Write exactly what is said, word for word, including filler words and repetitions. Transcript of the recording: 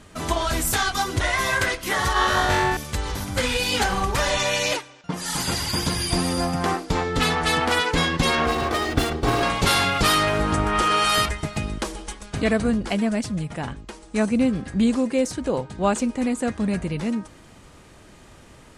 Voice of America, V O A. 여러분 안녕하십니까? 여기는 미국의 수도 워싱턴에서 보내드리는